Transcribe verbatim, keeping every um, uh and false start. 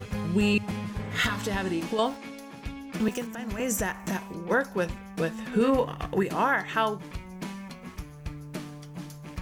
we have to have it equal. We can find ways that, that work with, with who we are, how